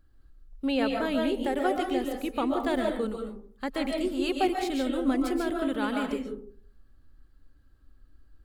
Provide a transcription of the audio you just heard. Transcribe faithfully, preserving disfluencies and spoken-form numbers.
మీ అబ్బాయిని తర్వాతి క్లాసుకి పంపుతారనుకోను. అతడికి ఏ పరీక్షలోనూ మంచి మార్కులు రాలేదు.